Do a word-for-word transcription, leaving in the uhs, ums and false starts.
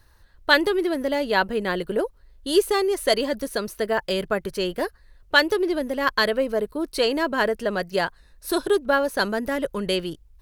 పంతొమ్మిది వందల యాభై నాలుగులో ఈశాన్య సరిహద్దు సంస్థగా ఏర్పాటు చేయగా, పంతొమ్మిది వందల అరవై వరకు చైనా భారత్ల మధ్య సుహృద్భావ సంబంధాలు ఉండేవి.